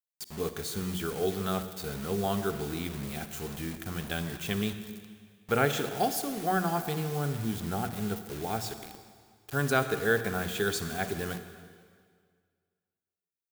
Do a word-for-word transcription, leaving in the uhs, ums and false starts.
This book assumes you're old enough to no longer believe in the actual dude coming down your chimney, but I should also warn off anyone who's not into philosophy. Turns out that Eric and I share some academic